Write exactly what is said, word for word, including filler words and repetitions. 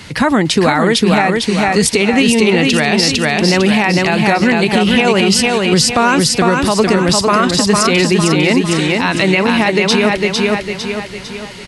Cover in two Cover hours. Two we hours. Had, we had the State of the Union address, address, and then we had, and then we uh, had Governor uh, Nikki Governor Haley's, Haley's response, response, the Republican, Republican response to the State of the Union, um, and then we had the G O P.